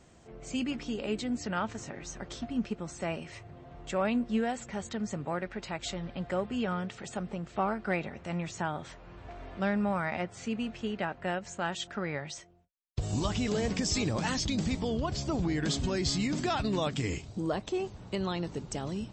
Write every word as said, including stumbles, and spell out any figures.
C B P agents and officers are keeping people safe. Join U S Customs and Border Protection and go beyond for something far greater than yourself. Learn more at c b p dot gov slash careers. Lucky Land Casino, asking people, what's the weirdest place you've gotten lucky? Lucky? In line at the deli,